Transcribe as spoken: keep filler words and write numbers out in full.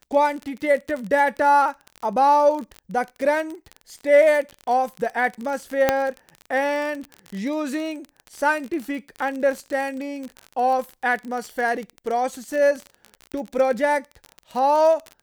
quantitative data about the current state of the atmosphere and using scientific understanding of atmospheric processes to project how